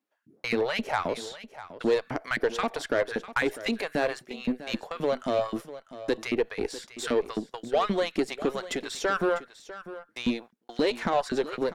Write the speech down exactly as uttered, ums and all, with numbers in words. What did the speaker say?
a lake house, the way that Microsoft describes it, I think of that as being the equivalent of the database. So the, the one lake is equivalent to the server, the lake house is equivalent